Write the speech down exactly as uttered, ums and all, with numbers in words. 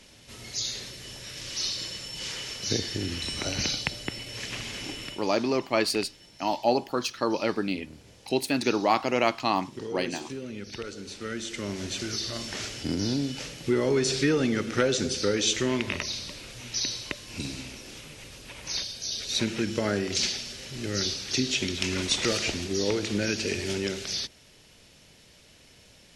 Reliably low prices, all, all the parts your car will ever need. Colts fans, go to rock auto dot com right now. We're always feeling your presence very strongly through the program. Mm-hmm. We're always feeling your presence very strongly. Simply by your teachings and your instructions, we're always meditating on your